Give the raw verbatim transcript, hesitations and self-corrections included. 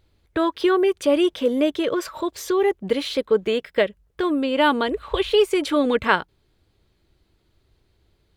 Tokyo में cherry खिलने के उस खूबसूरत दृश्य को देखकर तो मेरा मन खुशी से झूम उठा।